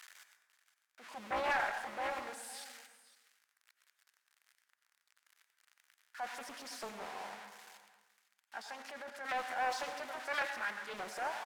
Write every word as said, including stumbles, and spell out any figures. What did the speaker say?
الكوباية الكوباية نص حطيتي الصبع عشان كده طلعت عشان كده طلعت معجنة صح؟